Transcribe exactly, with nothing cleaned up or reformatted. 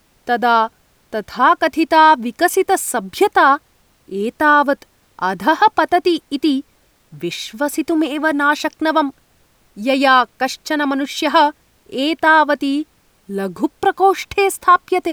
तदा तथाकथिता विकसितसभ्यता एतावत् अधः पतति इति विश्वसितुमेव नाशक्नवम्, यया कश्चन मनुष्यः एतावति लघुप्रकोष्ठे स्थाप्यते।